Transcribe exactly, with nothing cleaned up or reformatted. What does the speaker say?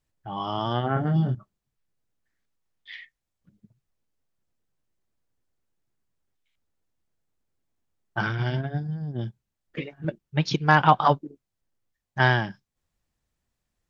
อ๋ออ่าไม่ไม่คิดมากเอาเอาอ่า